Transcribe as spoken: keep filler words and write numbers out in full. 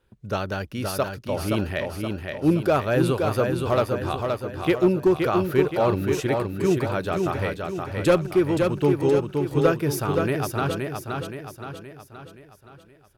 دادا کی سخت توہین ہے۔ ان کا غیظ و غضب بڑھا تھا کہ ان کو کافر اور مشرک کیوں کہا جاتا ہے جبکہ وہ بتوں کو خدا کے سامنے اپنا